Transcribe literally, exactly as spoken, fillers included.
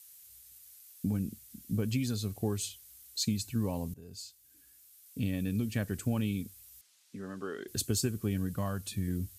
when, but Jesus, of course, sees through all of this. And in Luke chapter twenty, you remember specifically in regard to